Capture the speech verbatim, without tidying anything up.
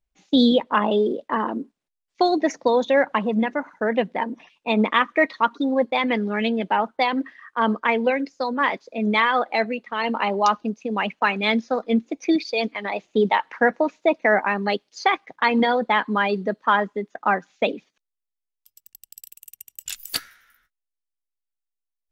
see, I, um, full disclosure, I had never heard of them. And after talking with them and learning about them, um, I learned so much. And now every time I walk into my financial institution and I see that purple sticker, I'm like, check, I know that my deposits are safe.